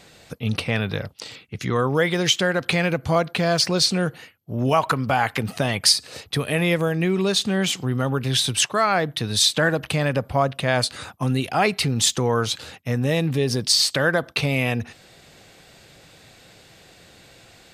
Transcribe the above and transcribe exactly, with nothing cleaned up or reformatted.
in Canada. If you're a regular Startup Canada podcast listener, welcome back and thanks. To any of our new listeners, remember to subscribe to the Startup Canada podcast on the iTunes stores and then visit Startup Can